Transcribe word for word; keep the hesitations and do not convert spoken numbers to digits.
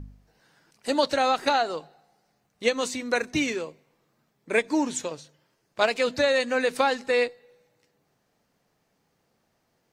Hemos trabajado y hemos invertido recursos para que a ustedes no les falte